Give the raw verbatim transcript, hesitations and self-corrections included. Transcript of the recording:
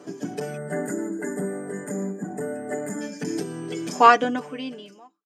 সোৱাদ অনুসৰি নিমখ